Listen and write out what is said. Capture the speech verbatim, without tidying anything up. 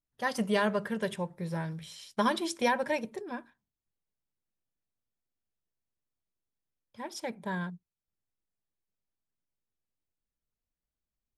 Gerçi Diyarbakır da çok güzelmiş. Daha önce hiç Diyarbakır'a gittin mi? Gerçekten.